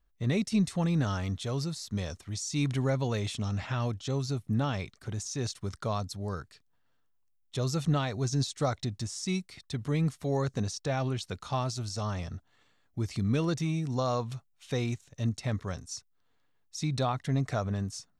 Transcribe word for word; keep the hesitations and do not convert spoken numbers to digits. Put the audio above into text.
In eighteen twenty-nine, Joseph Smith received a revelation on how Joseph Knight could assist with God's work. Joseph Knight was instructed to seek to bring forth and establish the cause of Zion with humility, love, faith, and temperance. See Doctrine and Covenants,